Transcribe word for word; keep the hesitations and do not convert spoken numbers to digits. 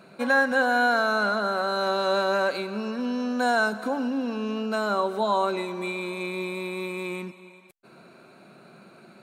لنا إنا كنا ظالمين